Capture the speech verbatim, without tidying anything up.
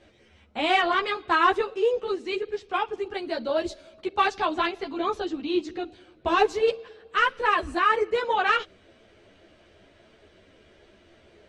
É lamentável, inclusive para os próprios empreendedores, que pode causar insegurança jurídica, pode atrasar e demorar